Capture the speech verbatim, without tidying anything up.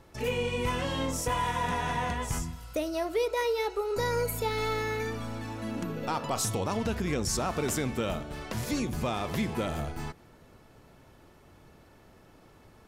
Crianças, tenham vida em abundância. A Pastoral da Criança apresenta Viva a Vida.